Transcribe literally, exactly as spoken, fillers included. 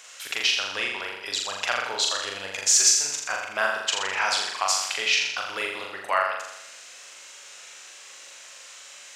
Classification and labeling is when chemicals are given a consistent and mandatory hazard classification and labeling requirement.